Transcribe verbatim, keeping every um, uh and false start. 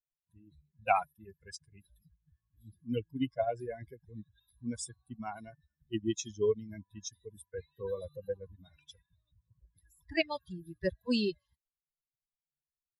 di dati e prescritti, in alcuni casi anche con una settimana e dieci giorni in anticipo rispetto alla tabella di marcia. Tre motivi per cui